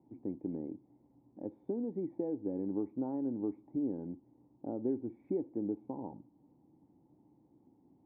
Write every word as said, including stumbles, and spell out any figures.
interesting to me. As soon as he says that in verse nine and verse ten, uh, there's a shift in the psalm.